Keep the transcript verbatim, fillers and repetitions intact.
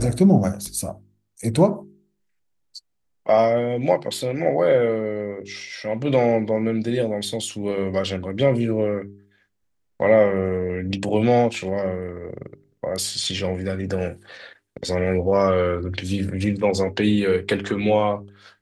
Exactement, ouais, c'est ça. Et toi? Bah, euh, moi, personnellement, ouais, euh, je suis un peu dans, dans le même délire, dans le sens où euh, bah, j'aimerais bien vivre euh, voilà, euh, librement, tu vois. Euh, voilà, si si j'ai envie d'aller dans, dans un endroit, euh, de vivre, vivre dans un pays euh, quelques mois,